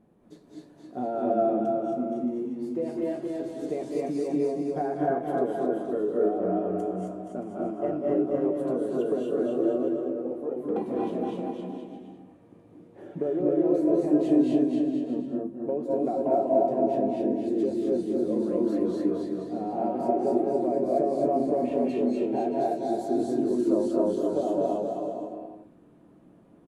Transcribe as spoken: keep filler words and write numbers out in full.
Um, stamp, stamp, stamp, steel, pack, helps to and and helps to but really most attention, most if not all attention is just just erasers. Obviously, provide some brushing packs to citizens themselves as well.